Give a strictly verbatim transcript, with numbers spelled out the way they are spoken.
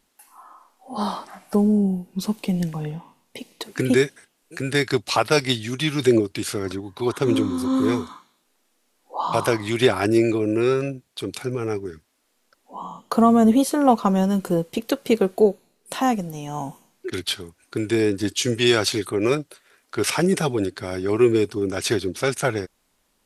와, 너무 무섭겠는걸요. 픽죠, 픽. 근데, 근데 그 바닥이 유리로 된 것도 있어가지고 그거 타면 좀 무섭고요. 바닥 와, 유리 아닌 거는 좀 탈만하고요. 와. 그러면 휘슬러 가면은 그 픽투픽을 꼭 타야겠네요. 그렇죠. 근데 이제 준비하실 거는 그 산이다 보니까 여름에도 날씨가 좀 쌀쌀해.